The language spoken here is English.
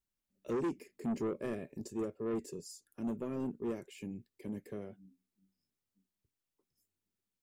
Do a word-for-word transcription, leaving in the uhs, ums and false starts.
A leak can draw air into the apparatus and a violent reaction can occur.